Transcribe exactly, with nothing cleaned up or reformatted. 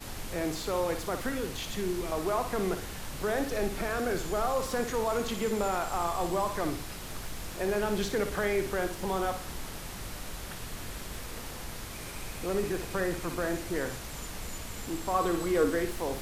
And so it's my privilege to uh, welcome Brent and Pam as well. Central, why don't you give them a, a, a welcome? And then I'm just going to pray. Brent, come on up. Let me just pray for Brent here. And Father, we are grateful